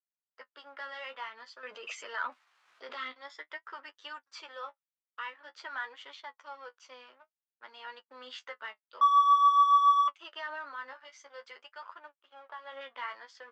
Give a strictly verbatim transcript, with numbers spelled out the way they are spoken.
একটা পিঙ্ক কালারের ডাইনোসর দেখছিলাম। তো ডাইনোসরটা খুবই কিউট ছিল। আর হচ্ছে মানুষের সাথেও হচ্ছে মানে অনেক মিশতে পারতো। থেকে আমার মনে হয়েছিল যদি কখনো পিঙ্ক কালারের ডাইনোসর